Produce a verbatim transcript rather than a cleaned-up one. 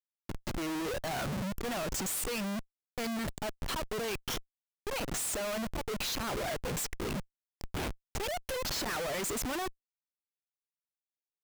to, um, you know, to sing in a public place, so in a public shower, basically. Taking showers is one of